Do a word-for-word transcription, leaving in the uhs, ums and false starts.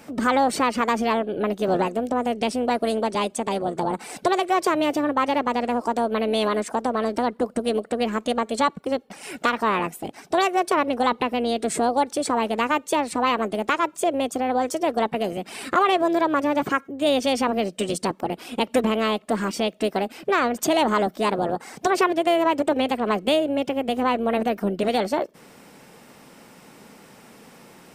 ভালো সাদা সিরিয়াল মানে কি বলবো একদম তোমাদের ড্রেসিং বয় কুলিং বা যা ইচ্ছা তাই বলতে পারো। তোমরা দেখতে পাচ্ছ আমি আছি এখন বাজারে, বাজারে দেখো কত মানে মেয়ে মানুষ, কত মানুষ দেখো টুকটুকি মুকটুকির হাতি বাতি সব কিছু তার করা রাখছে। তোমরা দেখতে পাচ্ছ আমি গোলাপটাকে নিয়ে একটু শো করছি, সবাইকে দেখাচ্ছি আর সবাই আমার দিকে তাকাচ্ছে, মেয়ে ছেলেরা বলছে যে গোলাপটাকে দিয়েছে। আমার এই বন্ধুরা মাঝে মাঝে ফাঁক দিয়ে এসে এসে আমাকে একটু ডিস্টার্ব করে, একটু ভেঙা একটু হাসে একটু করে, না ছেলে ভালো কি আর বলবো। তোমার সামনে যেতে যেতে ভাই দুটো মেয়ে দেখলাম, এই মেয়েটাকে দেখে ভাই মনের ভিতরে ঘন্টি বেজে